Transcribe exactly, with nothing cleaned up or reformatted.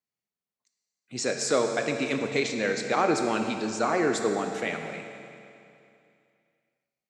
He says, so I think the implication there is God is one, he desires the one family.